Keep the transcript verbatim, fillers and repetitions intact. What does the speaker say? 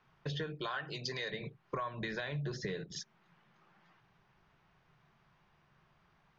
Industrial plant engineering from design to sales.